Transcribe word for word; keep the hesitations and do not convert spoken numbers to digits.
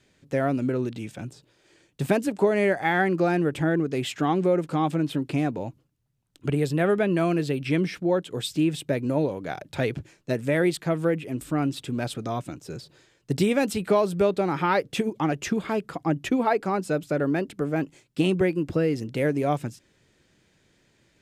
there on the middle of the defense. Defensive coordinator Aaron Glenn returned with a strong vote of confidence from Campbell, but he has never been known as a Jim Schwartz or Steve Spagnuolo guy type that varies coverage and fronts to mess with offenses. The defense he calls is built on a high two on a two high on two high concepts that are meant to prevent game-breaking plays and dare the offense.